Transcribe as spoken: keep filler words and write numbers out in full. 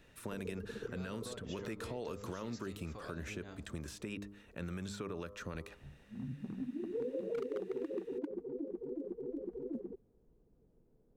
Flanagan announced what they call a groundbreaking partnership between the state and the Minnesota Electronic.